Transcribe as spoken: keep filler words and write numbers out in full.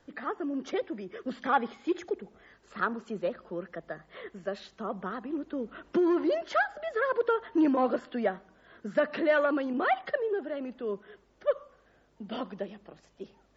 И каза момчето ви, оставих всичкото. Само си взех хурката. Защо, бабиното? Половин час без работа не мога стоя. Заклела ме и майка ми на времето. Пух, Бог да я прости.